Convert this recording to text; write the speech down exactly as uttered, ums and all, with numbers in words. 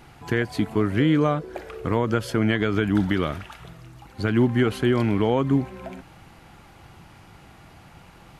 Teci ko žila, Roda se u njega zaljubila. Zaljubio se i on u Rodu,